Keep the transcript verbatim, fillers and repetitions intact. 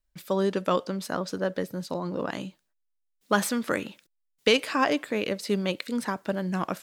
fully devote themselves to their business along the way. Lesson three. Big-hearted creatives who make things happen are not